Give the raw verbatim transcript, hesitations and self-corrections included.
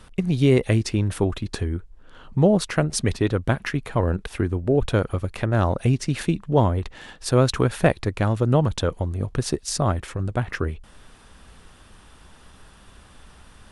In the year eighteen forty-two, Morse transmitted a battery current through the water of a canal eighty feet wide so as to effect a galvanometer on the opposite side from the battery.